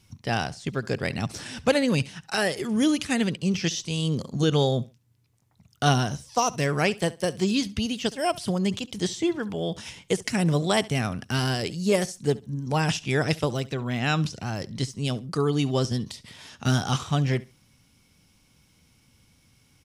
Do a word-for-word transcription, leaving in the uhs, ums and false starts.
Uh, super good right now. But anyway, uh, really kind of an interesting little uh, thought there, right? That that they just beat each other up. So when they get to the Super Bowl, it's kind of a letdown. Uh, yes, the last year I felt like the Rams, uh, just you know, Gurley wasn't a uh, hundred.